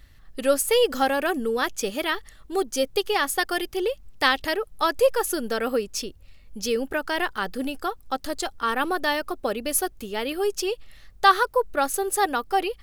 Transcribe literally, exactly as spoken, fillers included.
ରୋଷେଇ ଘରର ନୂଆ ଚେହେରା ମୁଁ ଯେତିକି ଆଶା କରିଥିଲି ତା'ଠାରୁ ଅଧିକ ସୁନ୍ଦର ହୋଇଛି। ଯେଉଁ ପ୍ରକାର ଆଧୁନିକ ଅଥଚ ଆରାମଦାୟକ ପରିବେଶ ତିଆରି ହୋଇଛି, ତାହାକୁ ପ୍ରଶଂସା ନକରି